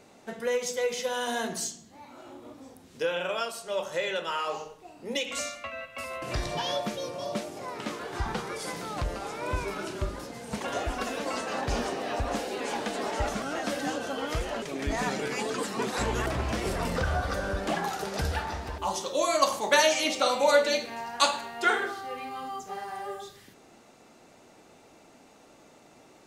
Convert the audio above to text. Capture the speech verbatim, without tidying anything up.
PlayStations. Er was nog helemaal niks. Als de oorlog voorbij is, dan word ik acteur.